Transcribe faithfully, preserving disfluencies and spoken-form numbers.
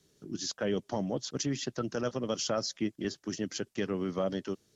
uzyskają pomoc. Oczywiście ten telefon warszawski jest później przekierowywany tu